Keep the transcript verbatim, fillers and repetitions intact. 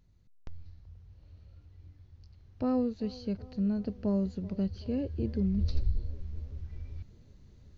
пауза секта надо паузу брать я и думать